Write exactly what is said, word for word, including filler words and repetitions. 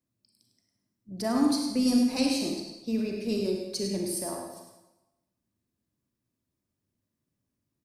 "Don't be impatient," he repeated to himself.